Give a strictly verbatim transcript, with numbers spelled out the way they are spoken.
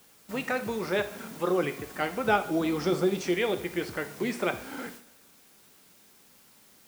Вы как бы уже в ролике, как бы, да, ой, уже завечерело, пипец, как быстро.